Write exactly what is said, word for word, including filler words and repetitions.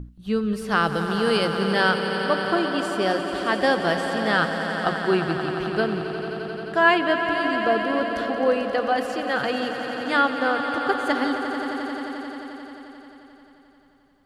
ꯌꯨꯝ ꯁꯥꯕ ꯃꯤꯑꯣꯏ ꯑꯗꯨꯅ ꯃꯈꯣꯏꯒꯤ ꯁꯦꯜ ꯊꯥꯗꯕ ꯑꯁꯤꯅ ꯑꯀꯣꯏꯕꯒꯤ ꯐꯤꯕꯝ ꯀꯥꯏꯕ ꯄꯤꯔꯤꯕ ꯑꯗꯨ ꯊꯧꯑꯣꯏꯗꯕ ꯑꯁꯤꯅ ꯑꯩ ꯌꯥꯝꯅ ꯇꯨꯀꯠꯆꯍꯜꯂꯤ꯫